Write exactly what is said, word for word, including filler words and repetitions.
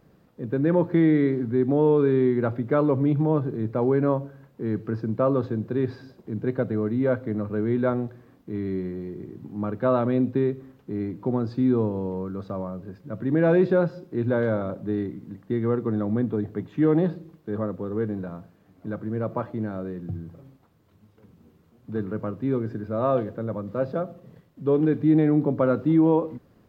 Entendemos que de modo de graficar los mismos está bueno eh, presentarlos en tres, en tres categorías que nos revelan eh, marcadamente eh, cómo han sido los avances. La primera de ellas es la de, tiene que ver con el aumento de inspecciones. Ustedes van a poder ver en la, en la primera página del, del repartido que se les ha dado y que está en la pantalla, donde tienen un comparativo